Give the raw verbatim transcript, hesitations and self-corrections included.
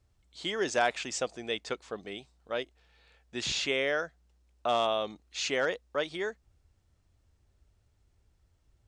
here is actually something they took from me, right? The share, um, share it right here.